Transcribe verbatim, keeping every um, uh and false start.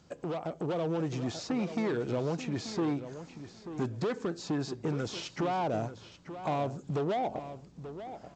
what I wanted you to see here is I want you to see the differences in the strata of the wall.